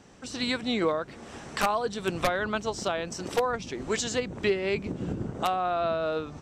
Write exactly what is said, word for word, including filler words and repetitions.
University of New York College of Environmental Science and Forestry, which is a big uh,